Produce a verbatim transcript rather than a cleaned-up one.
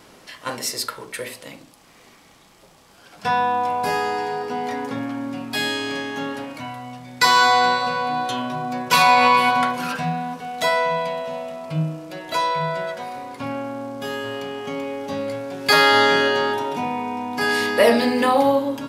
And this is called Drifting. Let me know